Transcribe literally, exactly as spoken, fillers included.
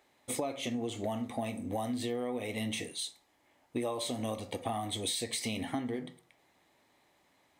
deflection was one point one zero eight inches. We also know that the pounds was sixteen hundred.